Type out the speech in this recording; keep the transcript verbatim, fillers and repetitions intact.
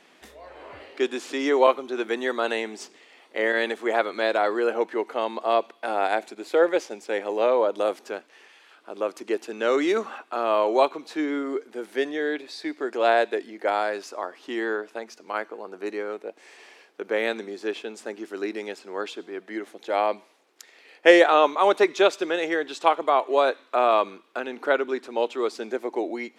Good to see you. Welcome to the Vineyard. My name's Aaron. If we haven't met, I really hope you'll come up uh, after the service and say hello. I'd love to. I'd love to get to know you. Uh, welcome to the Vineyard. Super glad that you guys are here. Thanks to Michael on the video, the the band, the musicians. Thank you for leading us in worship. It'd be a beautiful job. Hey, um, I want to take just a minute here and just talk about what um, an incredibly tumultuous and difficult week